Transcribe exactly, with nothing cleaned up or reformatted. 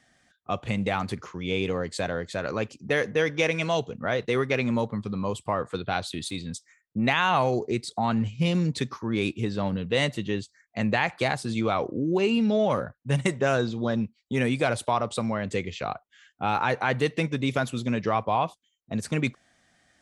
a pin down to create or et cetera, et cetera. Like they're, they're getting him open, right? They were getting him open for the most part for the past two seasons. Now it's on him to create his own advantages. And that gasses you out way more than it does when, you know, you got to spot up somewhere and take a shot. Uh, I, I did think the defense was going to drop off, and it's going to be